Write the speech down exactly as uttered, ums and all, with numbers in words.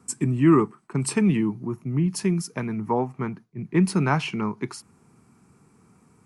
in Europe continue with meetings and involvement in international ex